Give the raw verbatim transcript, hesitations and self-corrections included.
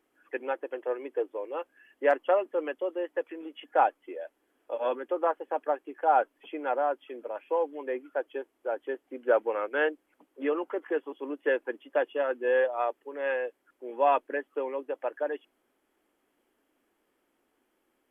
terminate pentru o anumită zonă, iar cealaltă metodă este prin licitație. Metoda asta s-a practicat și în Arad și în Brașov, unde există acest, acest tip de abonament. Eu nu cred că este o soluție fericită aceea de a pune cumva preț pe un loc de parcare și